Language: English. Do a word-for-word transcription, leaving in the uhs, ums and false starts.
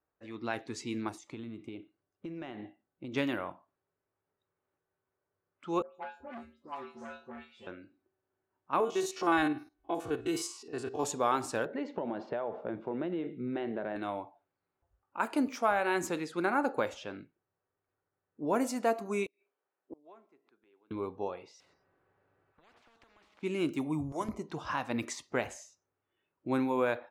you would like to see in masculinity in men in general. To I would just try and offer this as a possible answer, at least for myself and for many men that I know. I can try and answer this with another question. What is it that we wanted to be when we were boys? What sort of masculinity we wanted to have and express when we were